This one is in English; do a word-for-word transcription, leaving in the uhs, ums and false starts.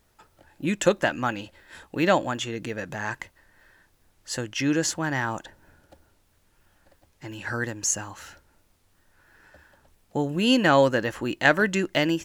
You took that money. We don't want you to give it back." So Judas went out, and he hurt himself. Well, we know that if we ever do anything